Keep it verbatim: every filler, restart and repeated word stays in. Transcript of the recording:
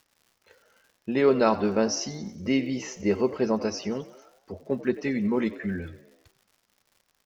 Léonard de Vinci dévisse des représentations pour compléter une molécule.